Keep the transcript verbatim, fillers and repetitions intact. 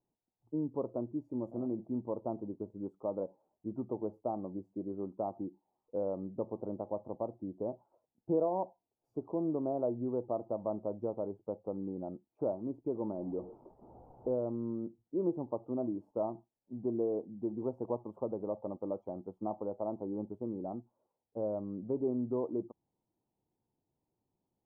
importantissimo, se non il più importante di queste due squadre di tutto quest'anno, visti i risultati ehm, dopo trentaquattro partite, però secondo me la Juve parte avvantaggiata rispetto al Milan. Cioè, mi spiego meglio, um, io mi sono fatto una lista delle, de, di queste quattro squadre che lottano per la Champions, Napoli, Atalanta, Juventus e Milan, um, vedendo le